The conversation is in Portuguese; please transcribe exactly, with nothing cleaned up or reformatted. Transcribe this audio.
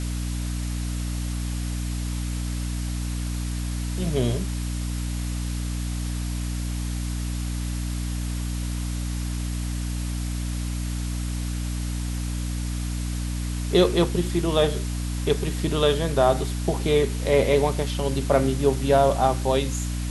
Uhum. Eu, eu prefiro leg- eu prefiro legendados porque é, é uma questão de para mim de ouvir a, a voz